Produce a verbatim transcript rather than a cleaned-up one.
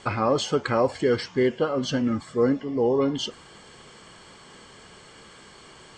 Das Haus verkaufte er später an seinen Freund Lawrence.